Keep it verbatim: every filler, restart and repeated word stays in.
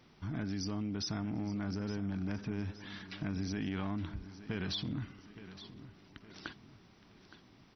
عزیزان به سمع و نظر ملت عزیز ایران برسونن.